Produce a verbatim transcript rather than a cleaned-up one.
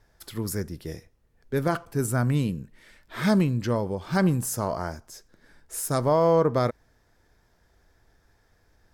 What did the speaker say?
روز دیگه به وقت زمین، همین جا و همین ساعت، سوار بر